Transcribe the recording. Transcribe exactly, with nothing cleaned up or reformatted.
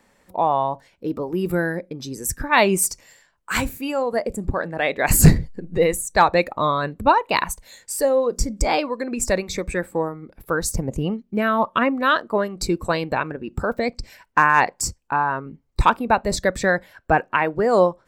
all a believer in Jesus Christ, I feel that it's important that I address this topic on the podcast. So today we're going to be studying scripture from First Timothy. Now, I'm not going to claim that I'm going to be perfect at um, talking about this scripture, but I will